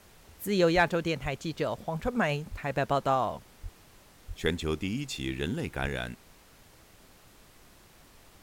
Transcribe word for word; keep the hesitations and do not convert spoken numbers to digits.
自由亚洲电台记者黄春梅台北报道。全球第一起人类感染